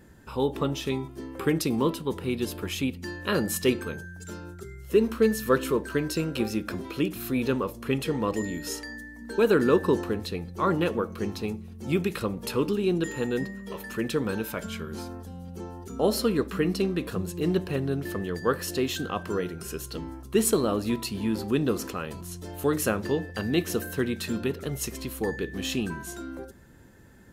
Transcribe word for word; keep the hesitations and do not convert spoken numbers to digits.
hole punching, printing multiple pages per sheet, and stapling. ThinPrint's virtual printing gives you complete freedom of printer model use. Whether local printing or network printing, you become totally independent of printer manufacturers. Also, your printing becomes independent from your workstation operating system. This allows you to use Windows clients, for example, a mix of thirty-two bit and sixty-four bit machines.